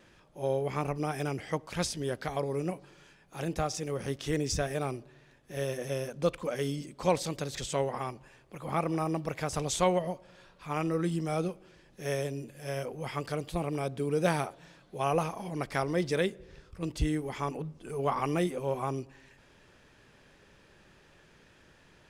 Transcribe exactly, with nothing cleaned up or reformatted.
oo waxaan rabnaa inaan xog rasmiya ka aruurino arrintaasina waxay keenaysaa inaan dadku ay call centerska soo wacaan marka waxaan rabnaa numberkaas la soo waco hana noola yimaado waxaan kalantoon rabnaa dawladaha walaalaha oo na kaalmay jiray runtii waxaan u wacanay oo aan